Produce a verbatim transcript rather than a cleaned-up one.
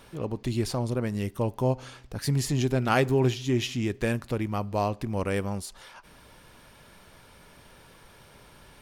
lebo tých je samozrejme niekoľko, tak si myslím, že ten najdôležitejší je ten, ktorý má Baltimore Ravens.